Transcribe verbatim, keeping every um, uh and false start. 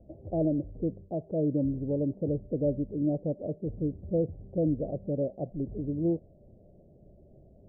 ቃለ መሕትት አካይዶም ዝብሎም ሰለስተ ጋዜጠኛታት አሶሲየትድ ፕሬስ ከም ዝኣሰረ ኣፍሊጡ ዝብሉ